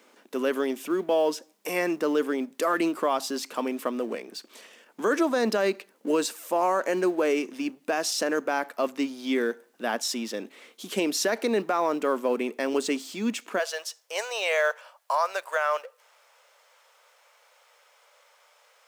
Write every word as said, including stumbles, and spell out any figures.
delivering through balls and delivering darting crosses coming from the wings. Virgil van Dijk was far and away the best center back of the year that season. He came second in Ballon d'Or voting and was a huge presence in the air, on the ground,